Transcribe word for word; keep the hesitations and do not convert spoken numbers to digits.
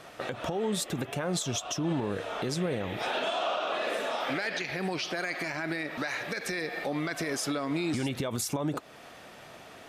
Opposed to the cancer's tumor, Israel. Unity of Islamic